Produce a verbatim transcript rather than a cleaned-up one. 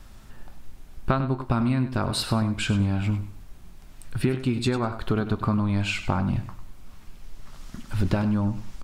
Pan Bóg pamięta o swoim przymierzu, w wielkich dziełach, które dokonujesz, Panie, w daniu